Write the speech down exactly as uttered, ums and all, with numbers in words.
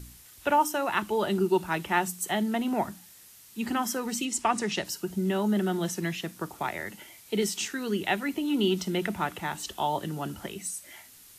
but also Apple and Google Podcasts and many more. You can also receive sponsorships with no minimum listenership required. It is truly everything you need to make a podcast all in one place.